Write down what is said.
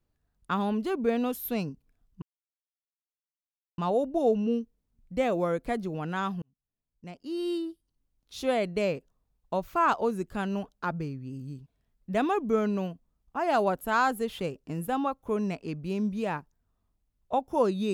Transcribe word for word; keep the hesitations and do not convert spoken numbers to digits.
Ahomgyebere no soe ma wɔbɔɔ mu dɛ wɔrekɛgye wɔn ahom, na Ee kyerɛɛ dɛ ɔfa a odzi kan no aba awiei. Dɛm bere no, ɔyɛ wɔtaa dze hwɛ ndzɛmba kron na ebien bi a ɔkɔɔ yie